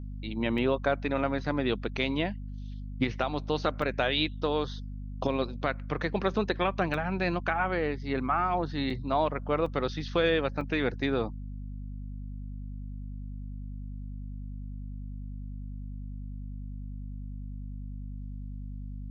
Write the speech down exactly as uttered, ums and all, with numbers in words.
y mi amigo acá tenía una mesa medio pequeña y estábamos todos apretaditos con los... pa- ¿Por qué compraste un teclado tan grande? No cabes, y el mouse, y no recuerdo, pero sí fue bastante divertido.